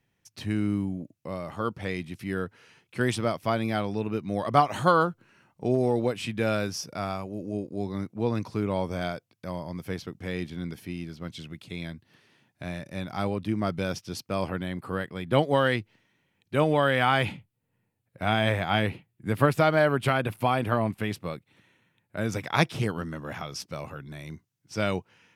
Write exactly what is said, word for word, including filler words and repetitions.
to uh, her page if you're curious about finding out a little bit more about her or what she does. Uh, we'll, we'll we'll include all that on the Facebook page and in the feed as much as we can, uh, and I will do my best to spell her name correctly. Don't worry, don't worry. I, I, I. The first time I ever tried to find her on Facebook, I was like, I can't remember how to spell her name. So